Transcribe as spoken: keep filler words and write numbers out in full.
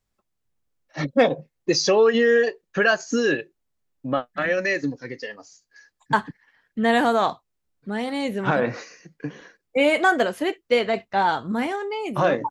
で、醤油プラスママヨネーズもかけちゃいます。あ、なるほど。マヨネーズもかけ、はい。えーなんだろう、それって、なんか、マヨネーズははい。